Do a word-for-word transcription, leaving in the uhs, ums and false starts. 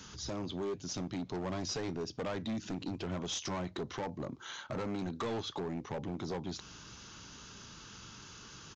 It sounds weird to some people when I say this, but I do think Inter have a striker problem. I don't mean a goal-scoring problem, because obviously